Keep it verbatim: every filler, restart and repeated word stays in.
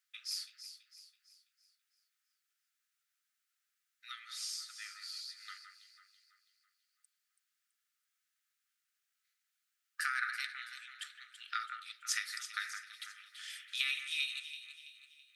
Cara, é muito, muito, muito, sério, esse país é muito bom. E aí